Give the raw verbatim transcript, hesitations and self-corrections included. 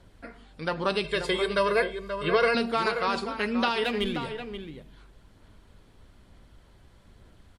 இந்த ப்ராஜெக்டை செய்கின்றவர்கள் இவர்களுக்கான காசு இரண்டாயிரம் மில்லியன்